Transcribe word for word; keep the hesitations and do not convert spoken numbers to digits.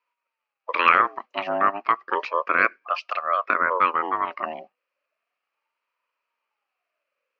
Rehob és un hàbitat concentrat distribuït a banda i banda del camí.